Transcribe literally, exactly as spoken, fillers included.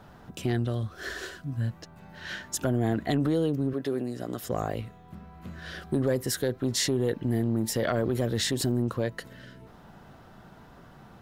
candle that spun around. And really, we were doing these on the fly. We'd write the script, we'd shoot it, and then we'd say, all right, we got to shoot something quick.